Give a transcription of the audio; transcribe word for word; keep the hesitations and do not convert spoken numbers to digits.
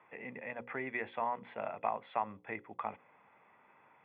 in, in a previous answer about some people kind of